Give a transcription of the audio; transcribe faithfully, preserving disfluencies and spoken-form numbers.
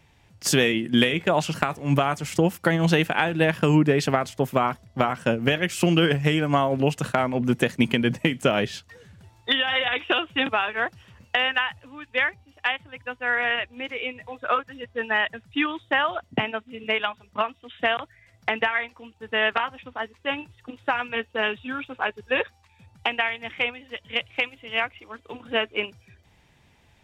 twee leken als het gaat om waterstof. Kan je ons even uitleggen hoe deze waterstofwagen werkt zonder helemaal los te gaan op de techniek en de details? Ja, ja, ik zal het eenvoudiger. Uh, nou, hoe het werkt is eigenlijk dat er uh, midden in onze auto zit een, uh, een fuelcel. En dat is in het Nederlands een brandstofcel. En daarin komt de waterstof uit de tank. Dus komt samen met uh, zuurstof uit de lucht. En daarin een chemische, re- chemische reactie wordt omgezet in